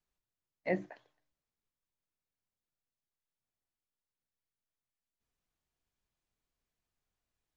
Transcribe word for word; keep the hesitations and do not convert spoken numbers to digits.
اسأل.